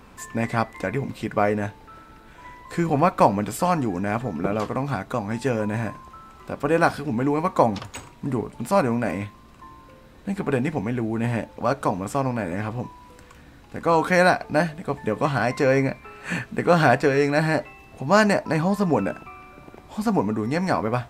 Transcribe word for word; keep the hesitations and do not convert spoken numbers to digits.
นะครับจากที่ผมคิดไว้นะคือผมว่ากล่องมันจะซ่อนอยู่นะผมแล้วเราก็ต้องหากล่องให้เจอนะฮะแต่ประเด็นหลักคือผมไม่รู้ว่ากล่องมันอยู่มันซ่อนอยู่ตรงไหนนั่นคือประเด็นที่ผมไม่รู้นะฮะว่ากล่องมันซ่อนตรงไหนนะครับผมแต่ก็โอเคแหละนะเดี๋ยวก็เดี๋ยวก็หาเจอเองอะเดี๋ยวก็หาเจอเองนะฮะผมว่าเนี่ยในห้องสมุดอะห้องสมุดมันดูเงียบเหงาไปปะ